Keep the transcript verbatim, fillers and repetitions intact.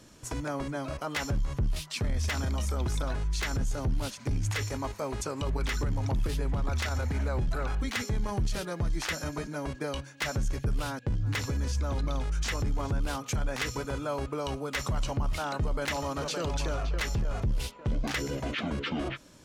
So no, no, a lot of trash shining on so-so, shining so much, these taking my photo, lower the brim on my fitted while I try to be low pro. We getting more cheddar while you shutting with no dough. Try to skip the line, moving in slow-mo. Shorty wildin' out, try to hit with a low blow, with a crotch on my thigh, rubbing all on a cho-cho.